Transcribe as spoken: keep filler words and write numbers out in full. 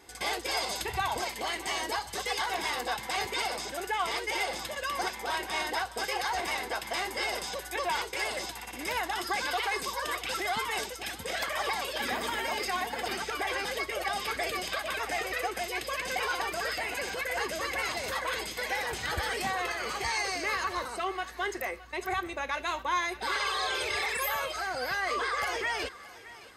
and two. Good go. Put one hand up, put the other hand up, and two. Good go. And two. Put one hand up, put the other hand up, and two. Good job. Man, that was great. Now go crazy. Here, on this. Okay, that's fine. Don't be shy. Go crazy. Go crazy. Go crazy. Go crazy. Go crazy. Go crazy. Go crazy. Yeah. Man, I had so much fun today. Thanks for having me, but I gotta go. Bye. Bye. All right.